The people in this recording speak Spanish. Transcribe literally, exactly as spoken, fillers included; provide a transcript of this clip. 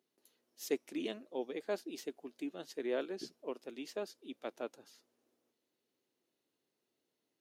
Se crían ovejas y se cultivan cereales, hortalizas y patatas.